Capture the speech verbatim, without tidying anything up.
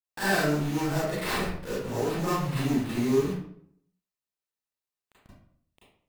and you have accepted all my video.